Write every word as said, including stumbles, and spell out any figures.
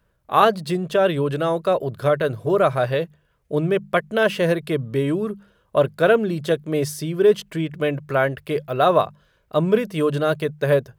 आज जिन चार योजनाओं का उद्घाटन हो रहा है, उनमें पटना शहर के बेऊर और करमलीचक में सीवरेज ट्रीटमेंट प्लांट के अलावा अमृत योजना के तहत